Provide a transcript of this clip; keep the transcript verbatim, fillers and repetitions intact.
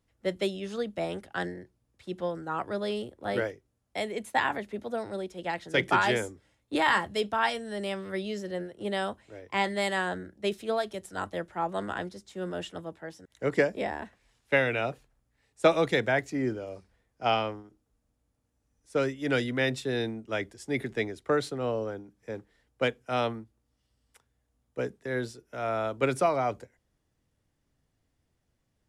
that they usually bank on people not really like, right. and it's the average. People don't really take action. It's they like buy, the gym. Yeah, they buy it and then they never use it, and you know, right. and then um, they feel like it's not their problem. I'm just too emotional of a person. Okay. Yeah. Fair enough. So okay, back to you though. Um, so you know, you mentioned like the sneaker thing is personal, and and but um, but there's uh, but it's all out there.